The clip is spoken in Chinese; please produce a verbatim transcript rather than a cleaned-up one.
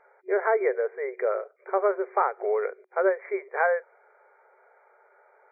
因为他演的是一个，他算是法国人，他在戏他在